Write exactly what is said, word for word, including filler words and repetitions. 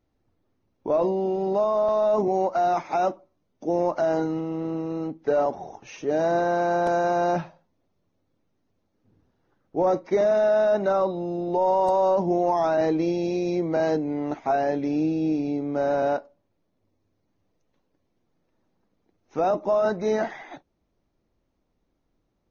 والله أحق أن تخشاه وكان الله عليما حليما فقد